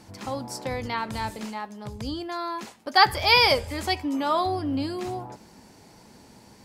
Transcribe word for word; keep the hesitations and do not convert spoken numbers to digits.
Toadster, Nab Nab, and Nabnalina. But that's it. There's like no new